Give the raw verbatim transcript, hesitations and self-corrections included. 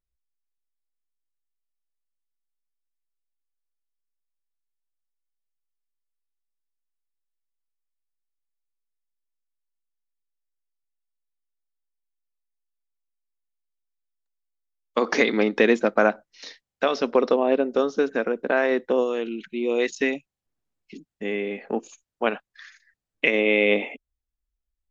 Ok, me interesa, para. Estamos en Puerto Madero, entonces se retrae todo el río ese. Eh, uf, bueno. eh,